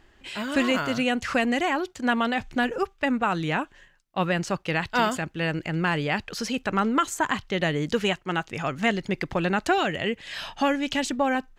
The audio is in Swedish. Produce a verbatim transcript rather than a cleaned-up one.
Ah. För lite rent generellt, när man öppnar upp en balja av en sockerärt, till ja. exempel en, en märgärt, och så hittar man massa ärtor där i, då vet man att vi har väldigt mycket pollinatörer. Har vi kanske bara